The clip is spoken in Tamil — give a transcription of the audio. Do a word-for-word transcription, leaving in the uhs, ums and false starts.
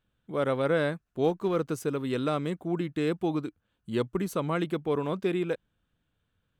வர வர போக்குவரத்து செலவு எல்லாமே கூடிட்டே போகுது, எப்படி சமாளிக்கப் போறேனோ தெரியல.